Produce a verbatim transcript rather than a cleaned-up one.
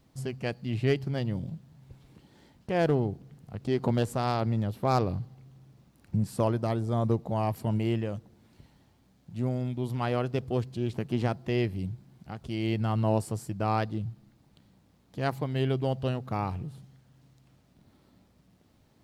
Não ser quieto de jeito nenhum. Quero aqui começar a minha fala em solidarizando com a família de um dos maiores deportistas que já teve aqui na nossa cidade, que é a família do Antônio Carlos.